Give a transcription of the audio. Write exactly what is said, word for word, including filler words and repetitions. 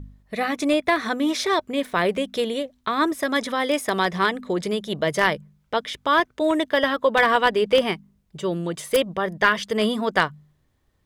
राजनेता हमेशा अपने फायदे के लिए आम समझ वाले समाधान खोजने की बजाय पक्षपातपूर्ण कलह को बढ़ावा देते हैं, जो मुझसे बर्दाश्त नहीं होता।